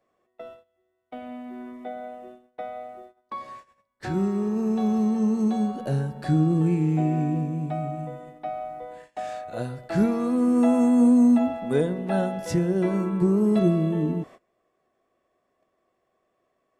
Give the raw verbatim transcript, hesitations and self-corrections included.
Ku akui, aku memang cemburu.